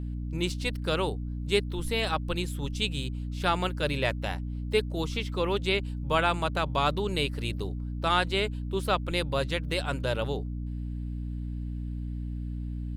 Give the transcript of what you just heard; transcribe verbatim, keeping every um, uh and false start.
निश्चत करो जे तुसें अपनी सूची गी शामल करी लैता ऐ, ते कोशश करो जे बड़ा मता बाद्धू नेईं खरीदो तां जे तुस अपने बजट दे अंदर र'वो।